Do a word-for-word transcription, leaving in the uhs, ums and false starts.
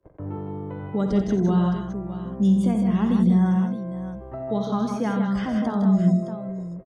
我的主啊，你在哪里呢？我好想看到你。